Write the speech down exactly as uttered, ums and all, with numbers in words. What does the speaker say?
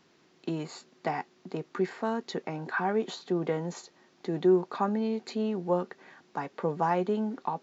is that they prefer to encourage students to do community work by providing